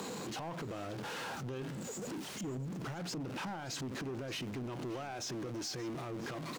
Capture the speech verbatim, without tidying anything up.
talk about that, you know, perhaps in the past we could have actually given up less and got the same outcome.